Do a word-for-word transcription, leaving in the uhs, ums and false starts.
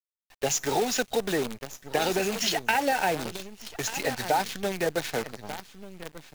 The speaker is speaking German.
Das große Problem, darüber sind sich alle einig, ist die Entwaffnung der Bevölkerung.